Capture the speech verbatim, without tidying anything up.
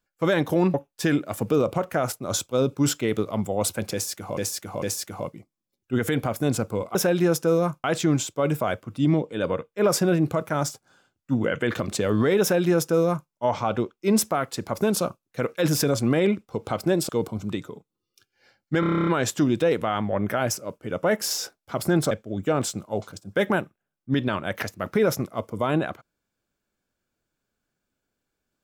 For hver en krone til at forbedre podcasten og sprede budskabet om vores fantastiske hobby. Fantastiske hobby. Du kan finde Papsnenser på alle de her steder, iTunes, Spotify, Podimo, eller hvor du ellers henter din podcast. Du er velkommen til at rate os alle de her steder, og har du indspark til Papsnenser, kan du altid sende os en mail på papsnenser punktum d k. Med mig i studiet i dag var Morten Greis og Peter Brix, Papsnenser er Bo Jørgensen og Christian Beckmann. Mit navn er Christian Bak Petersen, og på vegne af